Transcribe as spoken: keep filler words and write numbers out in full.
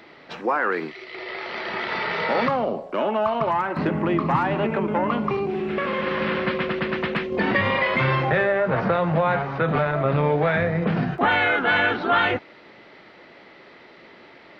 Wiring. Oh, no. Don't know. I simply buy the components. In a somewhat subliminal way. Where there's life.